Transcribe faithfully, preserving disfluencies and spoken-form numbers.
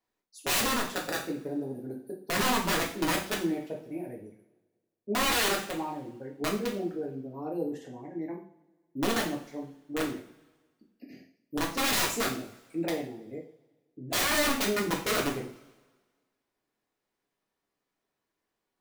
சுவாதி நட்சத்திரத்தில் பிறந்தவர்களுக்கு தொழில் பலத்தில் ஏற்ற முன்னேற்றத்தினை அடைவீர்கள். மூன்று அதிர்ஷ்டமான எண்கள் ஒன்று, மூன்று, ஐந்து, ஆறு. அதிர்ஷ்டமான நிறம் நீலம் மற்றும் வெள்ளை. இன்றைய நாளிலே தானம் என்னும் மக்கள் அதிகரிக்கும்.